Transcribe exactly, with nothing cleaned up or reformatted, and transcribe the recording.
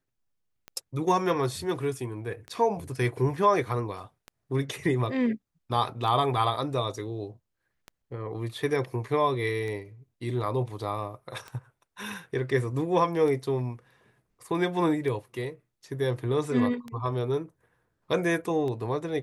누구 한 명만 쉬면 그럴 수 있는데 처음부터 되게 공평하게 가는 거야. 우리끼리 막 응, 나, 나랑 나랑 앉아가지고 어, 우리 최대한 공평하게 일을 나눠보자. 이렇게 해서 누구 한 명이 좀 손해보는 일이 없게 최대한 밸런스를 응, 맞춰서 하면은 아, 근데 또 너 말 들으니까